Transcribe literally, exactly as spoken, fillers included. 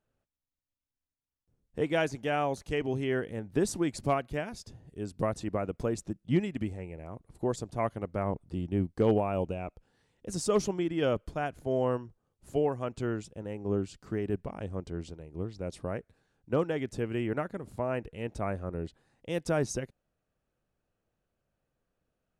Hey guys and gals, Cable here, and this week's podcast is brought to you by the place that you need to be hanging out. Of course, I'm talking about the new Go Wild app. It's a social media platform for hunters and anglers, created by hunters and anglers. That's right. No negativity. You're not going to find anti-hunters, anti-sec.